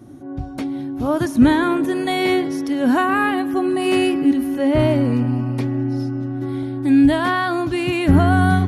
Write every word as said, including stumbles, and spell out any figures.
For this mountain is too high for me to face, and I'll be home.